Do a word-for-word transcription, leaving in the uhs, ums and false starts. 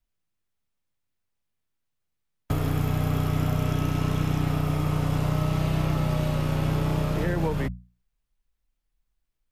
Here will be